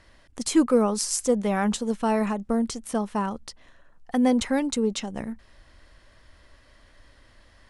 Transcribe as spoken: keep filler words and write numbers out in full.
The two girls stood there until the fire had burnt itself out, and then turned to each other.